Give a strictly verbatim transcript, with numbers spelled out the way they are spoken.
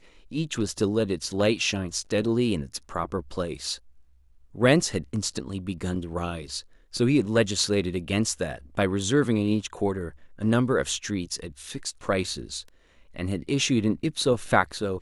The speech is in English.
Each was to let its light shine steadily in its proper place. Rents had instantly begun to rise, so he had legislated against that by reserving in each quarter a number of streets at fixed prices, and had issued an ipso facto